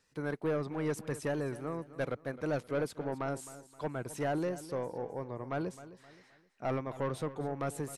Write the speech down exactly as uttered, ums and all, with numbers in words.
tener cuidados muy especiales, ¿no? De repente las flores como más comerciales o, o, o normales, a lo mejor son como más